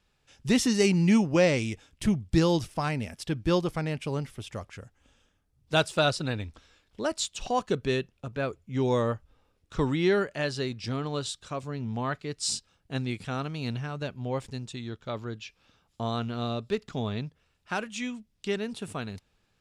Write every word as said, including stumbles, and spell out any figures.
This is a new way to build finance, to build a financial infrastructure. That's fascinating. Let's talk a bit about your career as a journalist covering markets and the economy and how that morphed into your coverage on uh, Bitcoin. How did you get into finance?